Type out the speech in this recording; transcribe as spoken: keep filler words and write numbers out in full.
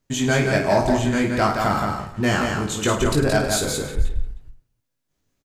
Unite at authors unite dot com. Now, let's jump into the episode.